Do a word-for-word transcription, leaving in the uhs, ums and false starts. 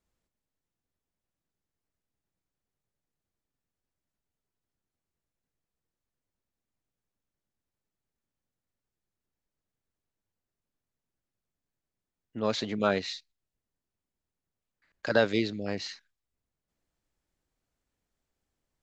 Nossa, demais. Cada vez mais.